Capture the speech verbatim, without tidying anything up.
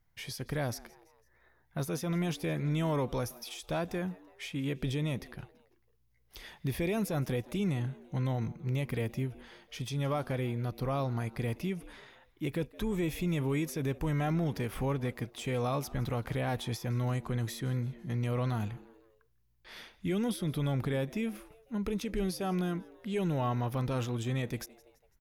și să crească. Asta se numește neuroplasticitate și epigenetică. Diferența între tine, un om necreativ, și cineva care e natural mai creativ, e că tu vei fi nevoit să depui mai mult efort decât ceilalți pentru a crea aceste noi conexiuni neuronale. Eu nu sunt un om creativ, în principiu înseamnă eu nu am avantajul genetic